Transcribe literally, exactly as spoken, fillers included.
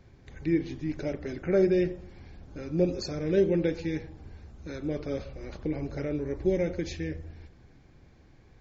ډیر جدي کار پیل کړی دی. نن سهارنۍ غونډه کې ما ته خپل همکارانو راپور راکړ چې